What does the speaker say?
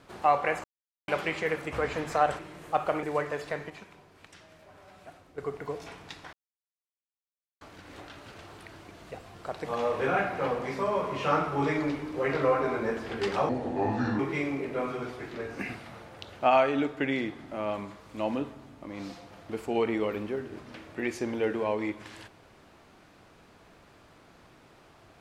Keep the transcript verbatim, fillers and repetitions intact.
Uh, press. I'll appreciate if the questions are upcoming the World Test Championship. Yeah, we're good to go. Yeah, Karthik. Uh, Virat, uh, we saw Ishant bowling quite a lot in the nets today. How are you looking in terms of his fitness? Uh, he looked pretty um, normal. I mean, before he got injured, pretty similar to how he